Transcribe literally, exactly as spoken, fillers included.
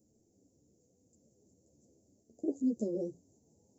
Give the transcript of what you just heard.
Кухня тв.